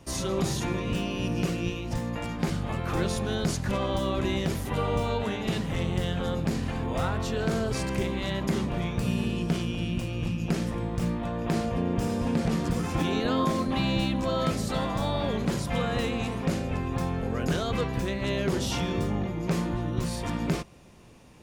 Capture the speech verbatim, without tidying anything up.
So sweet, a Christmas card in flowing hand. Oh, I just can't compete. We don't need what's on display or another pair of shoes.